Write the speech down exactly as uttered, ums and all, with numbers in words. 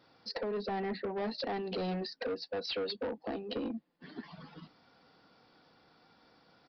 is co-designer for West End Games' Ghostbusters role-playing game.